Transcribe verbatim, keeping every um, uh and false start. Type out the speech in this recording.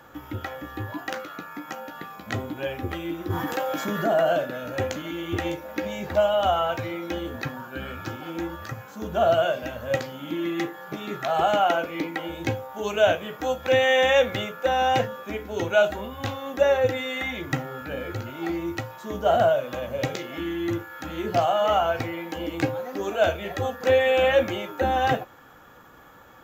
Murali सुधालहरी Biharini Murali सुधालहरी Biharini पुररिपु प्रेमित Tripura Sundari Murali सुधालहरी Biharini पुररिपु प्रेमित